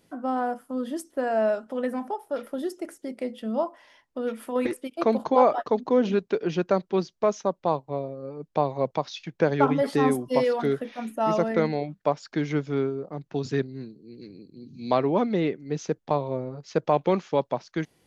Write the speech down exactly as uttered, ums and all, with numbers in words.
Bah, faut juste, euh, pour les enfants, faut, faut juste expliquer, tu vois. Faut, faut Mais expliquer comme pourquoi, quoi, par comme quoi exemple, je te, je t'impose pas ça par, euh, par, par par supériorité ou méchanceté parce ou un que, truc comme ça, ouais. exactement, parce que je veux imposer m- m- ma loi, mais, mais c'est par, euh, c'est par bonne foi, parce que